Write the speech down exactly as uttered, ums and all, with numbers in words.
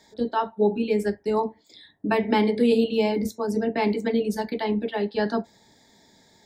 तो, तो आप वो भी ले सकते हो, बट मैंने तो यही लिया है डिस्पोजेबल पैंटीज़। मैंने लिसा के टाइम पे ट्राई किया था,